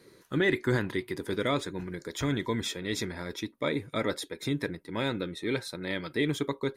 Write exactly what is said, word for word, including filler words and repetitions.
Ameerika Ühendriikide Föderaalse Kommunikatsiooni Komisjoni esimehe Ajit Pai arvates peaks interneti majandamise ülesanne jääma teenusepakkujatele